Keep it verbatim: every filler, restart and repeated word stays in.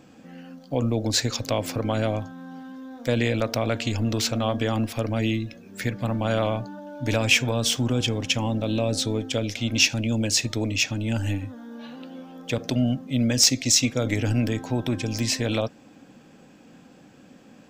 और लोगों से ख़िताब फरमाया। पहले अल्लाह ताला की हम्द व सना बयान फरमाई, फिर फरमाया बिलाशुबा सूरज और चाँद अल्लाह अज़्ज़ व जल की निशानियों में से दो निशानियां हैं। जब तुम इनमें से किसी का गिरहन देखो तो जल्दी से अल्लाह